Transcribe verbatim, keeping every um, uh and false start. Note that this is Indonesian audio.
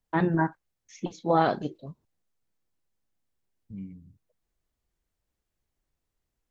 anak siswa gitu. Hmm.